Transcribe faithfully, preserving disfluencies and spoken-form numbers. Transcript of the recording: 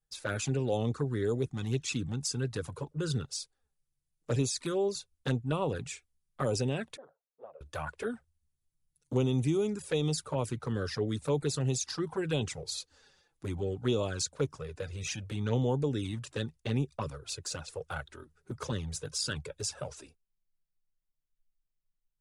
has fashioned a long career with many achievements in a difficult business. But his skills and knowledge are as an actor, not a doctor. When in viewing the famous coffee commercial, we focus on his true credentials, we will realize quickly that he should be no more believed than any other successful actor who claims that Sanka is healthy.